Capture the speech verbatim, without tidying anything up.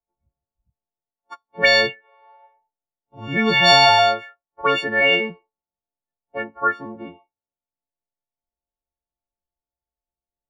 where you have person A and person B.